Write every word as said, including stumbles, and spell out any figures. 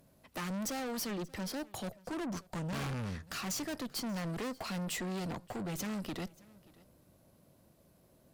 남자 옷을 입혀서 거꾸로 묶거나 음. 가시가 돋친 나무를 관 주위에 넣고 매장하기로 했다.